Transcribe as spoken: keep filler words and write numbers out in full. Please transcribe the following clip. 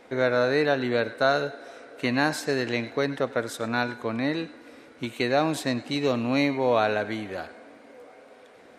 verdadera libertad que nace del encuentro personal con Él y que da un sentido nuevo a la vida.